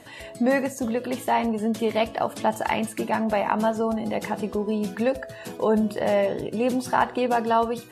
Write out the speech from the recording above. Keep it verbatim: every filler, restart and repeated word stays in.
Mögest du glücklich sein, wir sind direkt auf Platz eins gegangen bei Amazon in der Kategorie Glück und äh, Lebensratgeber, glaube ich.